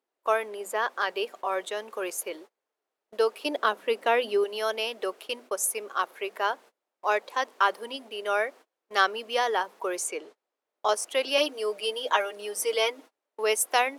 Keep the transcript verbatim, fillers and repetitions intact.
কৰ নিজা আদেশ অৰ্জন কৰিছিল। দক্ষিণ আফ্ৰিকাৰ ইউনিয়নে দক্ষিণ পশ্চিম আফ্ৰিকা অৰ্থাৎ আধুনিক দিনৰ নামিবিয়া লাভ কৰিছিল। অষ্ট্ৰেলিয়াই নিউ গিনি আৰু নিউজিলেণ্ড ৱেষ্টাৰ্ণ